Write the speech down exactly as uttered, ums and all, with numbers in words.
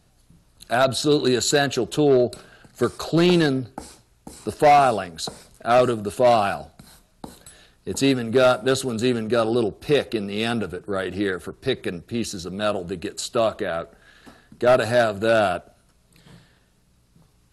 Absolutely essential tool for cleaning the filings out of the file. It's even got, this one's even got a little pick in the end of it right here for picking pieces of metal that get stuck out. Got to have that.